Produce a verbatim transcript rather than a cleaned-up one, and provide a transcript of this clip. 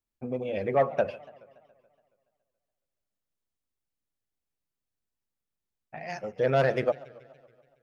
भी नहीं है, हेलीकॉप्टर। एरोप्लेन और हेलीकॉप्टर।